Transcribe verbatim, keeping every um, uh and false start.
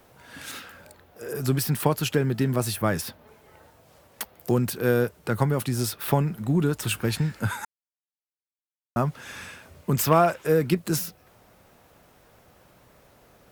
äh, so ein bisschen vorzustellen mit dem, was ich weiß. Und äh, da kommen wir auf dieses von Gude zu sprechen. Und zwar äh, gibt es